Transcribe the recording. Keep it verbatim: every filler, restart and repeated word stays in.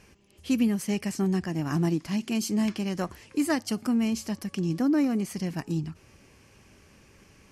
日々の生活の中ではあまり体験しないけれど、いざ直面した時にどのようにすればいいのか。